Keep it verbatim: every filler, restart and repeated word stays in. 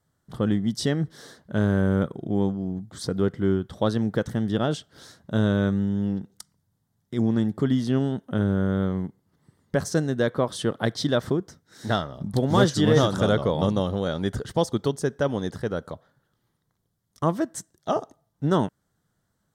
entre le huitième euh, ou, ou ça doit être le troisième ou quatrième virage euh, et où on a une collision. Euh, personne n'est d'accord sur à qui la faute. Non, non. Pour moi, moi je, je dirais. Moi, je suis très non, d'accord. Non, non, non ouais, on est. Tr- je pense qu'autour de cette table, on est très d'accord. En fait, ah non.